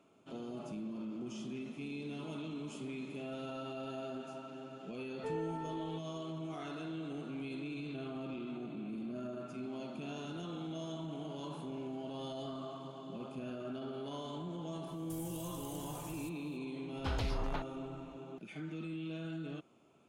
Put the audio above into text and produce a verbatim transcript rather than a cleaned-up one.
والمشركين والمشركات ويتوب الله على المؤمنين والمؤمنات وكان الله غفورا وكان الله غفورا رحيما. الحمد لله